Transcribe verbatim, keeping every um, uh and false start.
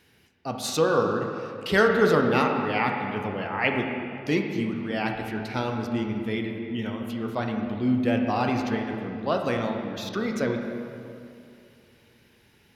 absurd. Characters are not reacting to the way I would think you would react if your town was being invaded. You know, if you were finding blue dead bodies drained of their blood laying all over your streets, I would